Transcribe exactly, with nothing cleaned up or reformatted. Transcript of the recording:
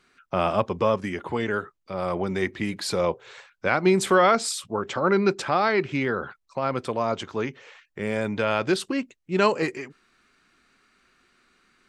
uh, up above the equator uh, when they peak. So that means for us, we're turning the tide here climatologically. And uh, this week, you know, it, it